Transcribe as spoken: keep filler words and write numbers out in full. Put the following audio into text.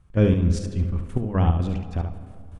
going and sitting for four hours at a time.